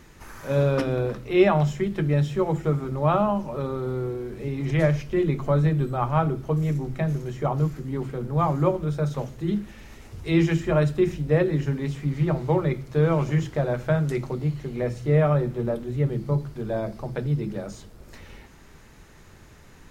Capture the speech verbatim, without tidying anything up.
Euh, et ensuite, bien sûr, au Fleuve Noir. Euh, et j'ai acheté Les Croisés de Marat, le premier bouquin de M. Arnaud publié au Fleuve Noir, lors de sa sortie. Et je suis resté fidèle et je l'ai suivi en bon lecteur jusqu'à la fin des Chroniques glaciaires et de la deuxième époque de la Compagnie des Glaces.